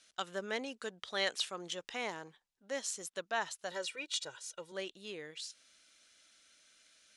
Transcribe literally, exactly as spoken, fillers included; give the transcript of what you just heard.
Of the many good plants from Japan, this is the best that has reached us of late years.